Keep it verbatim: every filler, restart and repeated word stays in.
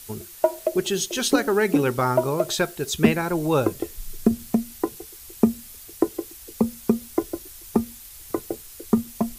which is just like a regular bongo except it's made out of wood.